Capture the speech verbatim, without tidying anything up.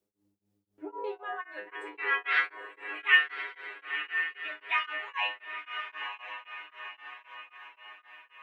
พรุ่งนี้วันหยุดราชการนะหยุดยาวด้วย